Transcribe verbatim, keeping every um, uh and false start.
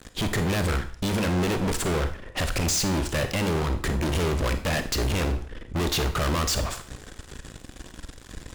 He could never, even a minute before, have conceived that anyone could behave like that to him, Mitya Karamazov.